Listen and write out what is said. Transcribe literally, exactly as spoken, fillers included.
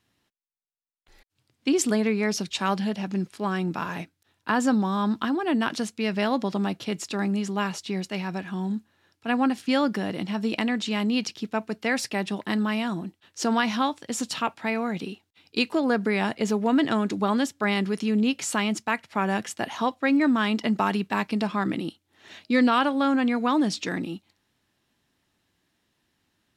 These later years of childhood have been flying by. As a mom, I want to not just be available to my kids during these last years they have at home, but I want to feel good and have the energy I need to keep up with their schedule and my own. So my health is a top priority. Equilibria is a woman-owned wellness brand with unique science-backed products that help bring your mind and body back into harmony. You're not alone on your wellness journey.